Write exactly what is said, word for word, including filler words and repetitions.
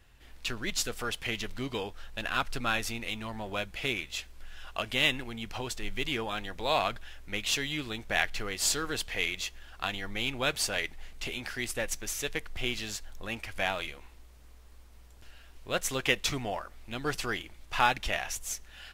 To reach the first page of Google than optimizing a normal web page. Again, when you post a video on your blog, make sure you link back to a service page on your main website to increase that specific page's link value. Let's look at two more. Number three, podcasts.